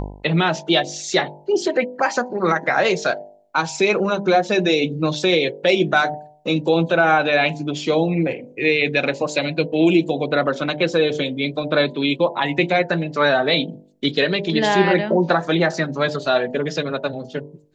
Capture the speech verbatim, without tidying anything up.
Es más, y a- si a ti se te pasa por la cabeza hacer una clase de, no sé, payback en contra de la institución eh, de reforzamiento público, contra la persona que se defendió en contra de tu hijo, ahí te cae también dentro de la ley. Y créeme que yo soy Claro. recontra feliz haciendo eso, ¿sabes? Creo que se me nota mucho.